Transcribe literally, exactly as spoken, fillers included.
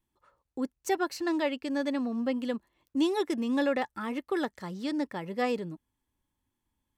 ഉച്ചഭക്ഷണം കഴിക്കുന്നതിന് മുമ്പെങ്കിലും നിങ്ങൾക്ക് നിങ്ങളുടെ അഴുക്കുള്ള കൈയൊന്നു കഴുകായിരുന്നു.